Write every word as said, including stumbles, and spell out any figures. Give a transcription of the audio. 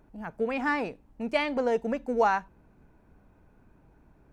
มึงหากูไม่ให้มึงแจ้งไปเลยกูไม่กลัว